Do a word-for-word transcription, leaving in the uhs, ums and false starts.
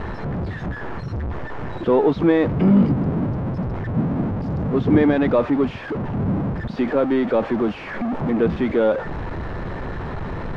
तो उसमें उसमें मैंने काफ़ी कुछ सीखा भी, काफ़ी कुछ इंडस्ट्री का